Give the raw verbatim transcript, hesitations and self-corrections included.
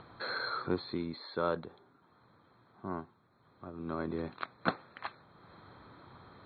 Let's see, Sud. Huh. I have no idea.